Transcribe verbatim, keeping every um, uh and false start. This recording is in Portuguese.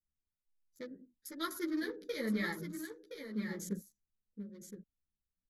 Você, você gosta de ler o quê, Você gosta de ler aliás? o quê, Pra ver se, aliás? pra ver se